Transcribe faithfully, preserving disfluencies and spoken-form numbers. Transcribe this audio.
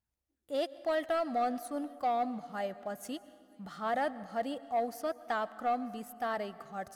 एकपल्ट मनसुन कम भएपछि भारतभरि औसत तापक्रम बिस्तारै घट्छ।